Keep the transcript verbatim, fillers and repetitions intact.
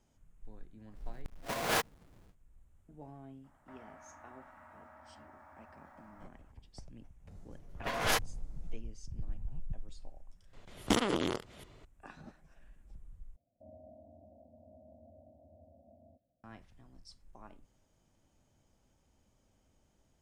What, you wanna fight? Why, yes, I'll fight you. I got a knife. Just let me pull it out. It's the biggest knife I ever saw. Knife, now let's fight.